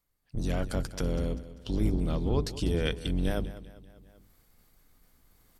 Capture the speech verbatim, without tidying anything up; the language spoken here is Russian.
Я как-то плыл на лодке, и меня